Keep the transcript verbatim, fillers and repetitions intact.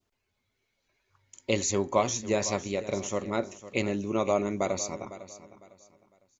El seu cos ja s'havia transformat en el d'una dona embarassada.